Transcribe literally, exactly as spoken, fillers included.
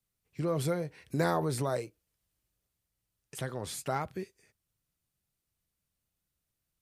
You know what I'm saying? Now it's like, is I gonna stop it?